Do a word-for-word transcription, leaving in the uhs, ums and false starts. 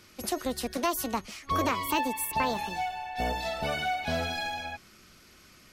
Кручу-кручу туда-сюда. Куда? Садитесь, поехали.